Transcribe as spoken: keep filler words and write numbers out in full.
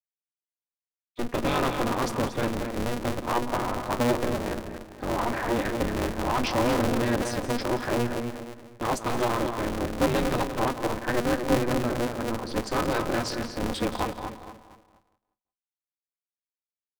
انت تعرف ان اصل الفن ان انت بتعبر عن قضايا او عن حقيقة او عن شعور الناس يكون شعور حقيقي. ده اصل هذا عن الفن. كل انت لو طلبت من حاجة ده كل ده ما ده فن بسيط، سواء بقى برسم موسيقى